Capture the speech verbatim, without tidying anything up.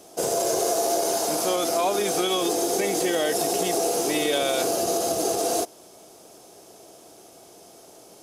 And so all these little things here are to keep the uh,